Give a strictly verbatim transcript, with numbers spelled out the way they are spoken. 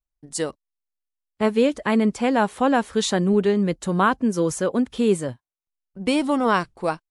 Jo. Er wählt einen Teller voller frischer Nudeln mit Tomatensauce und Käse. Bevono acqua.